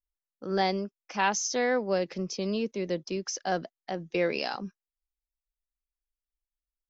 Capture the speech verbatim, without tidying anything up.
Lencastre would continue through the Dukes of Aveiro.